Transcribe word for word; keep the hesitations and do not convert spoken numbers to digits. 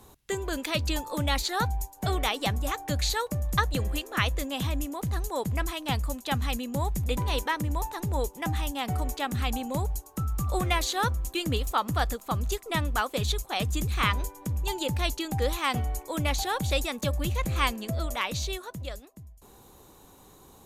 Tưng bừng khai trương Unashop, ưu đãi giảm giá cực sốc, áp dụng khuyến mãi từ ngày hai mươi mốt tháng một năm hai nghìn không trăm hai mươi mốt đến ngày ba mươi mốt tháng một năm hai nghìn không trăm hai mươi mốt. Unashop chuyên mỹ phẩm và thực phẩm chức năng bảo vệ sức khỏe chính hãng. Nhân dịp khai trương cửa hàng, Unashop sẽ dành cho quý khách hàng những ưu đãi siêu hấp dẫn.